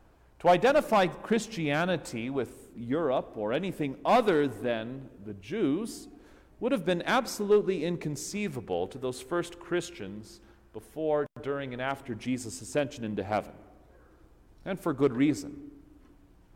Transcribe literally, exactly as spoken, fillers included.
To identify Christianity with Europe or anything other than the Jews would have been absolutely inconceivable to those first Christians before, during, and after Jesus' ascension into heaven. And for good reason.